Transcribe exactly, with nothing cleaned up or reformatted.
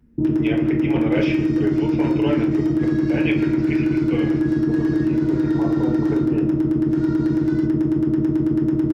Необходимо наращивать производство натуральных продуктов питания при низкой себестоимости.